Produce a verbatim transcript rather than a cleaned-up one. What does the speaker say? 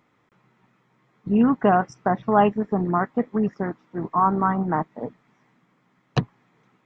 YouGov specializes in market research through online methods.